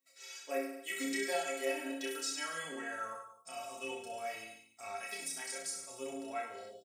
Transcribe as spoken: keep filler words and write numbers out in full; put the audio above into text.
Like, you can do that again in a different scenario where uh, a little boy, uh, I think it's next episode, a little boy will